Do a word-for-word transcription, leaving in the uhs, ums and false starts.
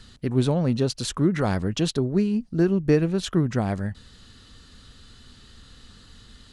It was only just a screwdriver, just a wee little bit of a screwdriver.